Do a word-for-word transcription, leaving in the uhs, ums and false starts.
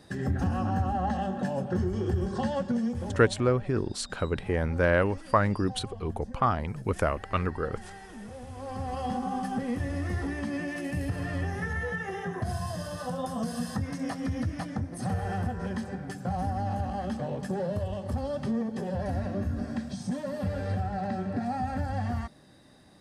Stretch low hills covered here and there with fine groups of oak or pine without undergrowth.